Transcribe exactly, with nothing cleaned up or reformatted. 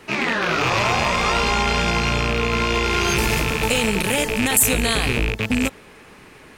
En Red Nacional.